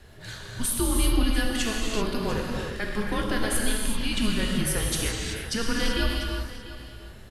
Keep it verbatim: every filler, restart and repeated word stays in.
Usta uning qo'lidan pichoqni tortib olib, tadbirkor tanasining turli joylariga sanchgan. Jabrlangan